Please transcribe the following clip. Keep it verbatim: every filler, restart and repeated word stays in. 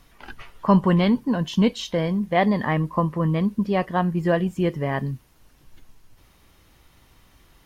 Komponenten und Schnittstellen werden in einem Komponentendiagramm visualisiert werden.